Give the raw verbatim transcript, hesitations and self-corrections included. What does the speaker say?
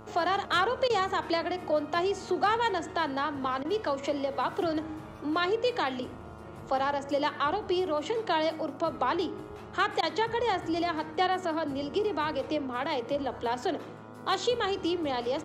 फरार आरोपी यास आपल्याकडे कोणताही सुगावा नसताना मानवी कौशल्य वापरून माहिती काढली। फरार असलेला आरोपी रोशन काळे उर्फ बाली हा त्याच्याकडे असलेल्या हत्यारासह निलगिरी बाग येथे म्हाडा येथे लपला असून अशी माहिती मिळाली।